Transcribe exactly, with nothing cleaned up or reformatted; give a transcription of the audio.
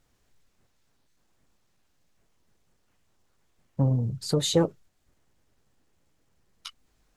うん、そうしよう。